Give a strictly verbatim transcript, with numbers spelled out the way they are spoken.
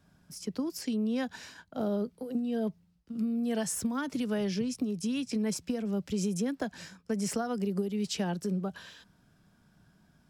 Конституции, не, не, не рассматривая жизнь и деятельность первого президента Владислава Григорьевича Ардзинба.